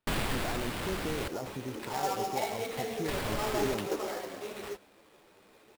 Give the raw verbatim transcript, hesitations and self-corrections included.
Mit einem Viertel lassen sich drei Ecke auf Papier konstruieren.